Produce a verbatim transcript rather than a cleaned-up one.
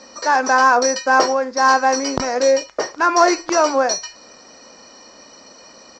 Kanda wita wonja da mi mere na mo ikio mwe